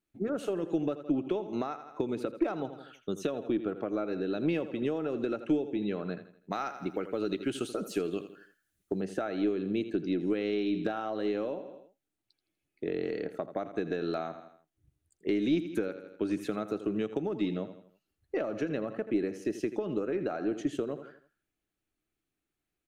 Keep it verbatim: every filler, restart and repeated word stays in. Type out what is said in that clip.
Io sono combattuto, ma come sappiamo non siamo qui per parlare della mia opinione o della tua opinione, ma di qualcosa di più sostanzioso. Come sai, io il mito di Ray Dalio, che fa parte della elite posizionata sul mio comodino, e oggi andiamo a capire se secondo Ray Dalio ci sono